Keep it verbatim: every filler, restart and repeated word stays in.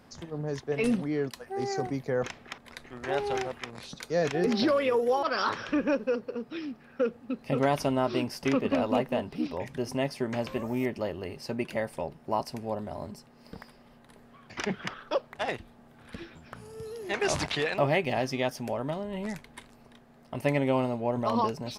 This room has been weird lately, so be careful. Congrats on not being stupid. Yeah, it is. Enjoy your water! Congrats on not being stupid. I like that in people. This next room has been weird lately, so be careful. Lots of watermelons. Hey! Hey, Mister Oh. Kitten! Oh, hey guys, you got some watermelon in here? I'm thinking of going in the watermelon oh. business.